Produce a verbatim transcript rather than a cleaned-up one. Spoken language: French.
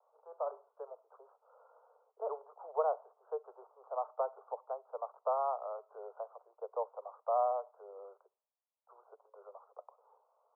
fixé par les systèmes anti-triche. Et donc du coup, voilà, c'est ce qui fait que Destiny ça marche pas, que Fortnite ça marche pas, euh, que Final Fantasy quatorze ça marche pas, que, que tout ce type de jeu marche pas, quoi.